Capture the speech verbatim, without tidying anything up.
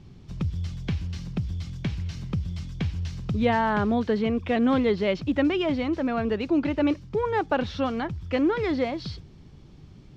Hi ha molta gent que no llegeix, i també hi ha gent, també ho hem de dir, concretament una persona que no llegeix